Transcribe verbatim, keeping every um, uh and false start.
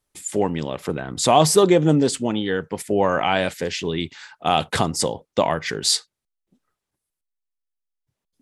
formula for them. So I'll still give them this one year before I officially uh, console the Archers.